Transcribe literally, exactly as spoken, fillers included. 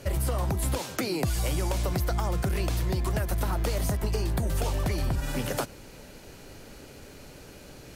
Erit saa mut stoppiin. Ei oo lottomista algoritmiin. Kun näytät vähän perset, niin ei tuu floppiin. Minkä takia?